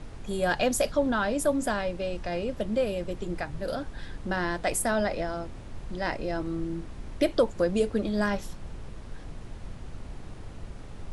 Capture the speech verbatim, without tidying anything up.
Thì, ờ, em sẽ không nói rông dài về cái vấn đề về tình cảm nữa, mà tại sao lại, ờ, lại, ờm, tiếp tục với Be a Queen in Life.